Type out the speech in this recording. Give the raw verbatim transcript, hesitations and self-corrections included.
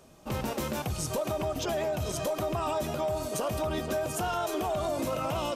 S Bogom oče, s Bogom majkom, zatvorite za mnom vrat.